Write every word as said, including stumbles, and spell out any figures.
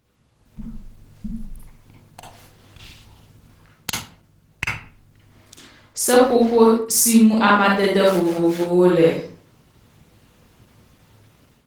Seƒoƒo si ŋu amadede vovovowo le.